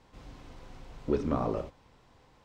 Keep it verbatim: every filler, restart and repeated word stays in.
with Marla.